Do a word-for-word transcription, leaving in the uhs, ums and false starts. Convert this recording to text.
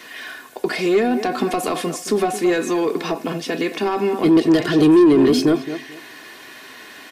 okay, da kommt was auf uns zu, was wir so überhaupt noch nicht erlebt haben. Und Inmitten der Pandemie nämlich, ne?